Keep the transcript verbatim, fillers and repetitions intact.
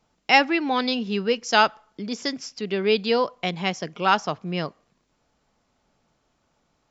every morning he wakes up, listens to the radio and has a glass of milk